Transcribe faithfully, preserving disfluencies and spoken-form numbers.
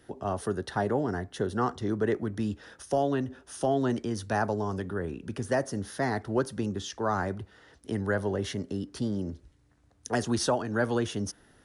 uh, for the title, and I chose not to, but it would be Fallen, Fallen is Babylon the Great, because that's in fact what's being described in Revelation eighteen. As we saw in Revelation